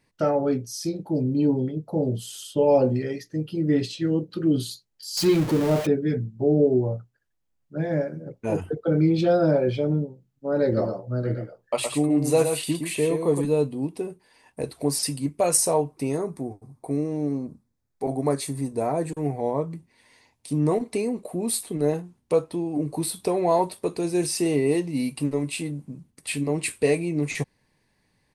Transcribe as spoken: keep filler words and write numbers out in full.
Tá oito, cinco mil num console, aí você tem que investir outros cinco numa T V boa, né? É. Para mim já, já não, não é legal, não é legal. Acho que um desafio que chega com a vida adulta é tu conseguir passar o tempo com alguma atividade, um hobby que não tem um custo, né? Para tu, um custo tão alto para tu exercer ele e que não te, te não te pegue, não te